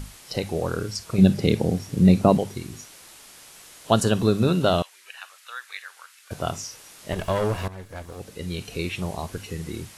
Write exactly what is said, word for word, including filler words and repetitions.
take orders, clean up tables, and make bubble teas. Once in a blue moon, though, we would have a third waiter working with us, and O how I reveled in the occasional opportunity